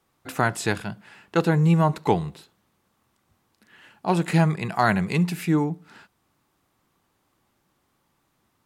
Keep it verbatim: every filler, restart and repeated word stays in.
uitvaart zeggen dat er niemand komt. Als ik hem in Arnhem interview,